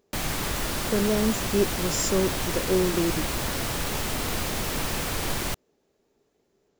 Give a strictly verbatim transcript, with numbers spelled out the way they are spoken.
The land's deed was sold to the old lady.